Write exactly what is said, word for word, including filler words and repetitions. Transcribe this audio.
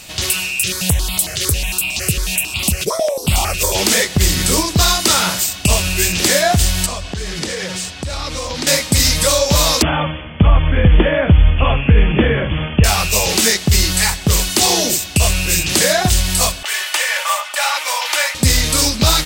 Woo! Y'all gon' make me lose my mind. Up in here, up in here. Y'all gon' make me go all out. Up in here, up in here. Y'all gon' make me act a fool. Up in here, up in here. Y'all gon' make me lose my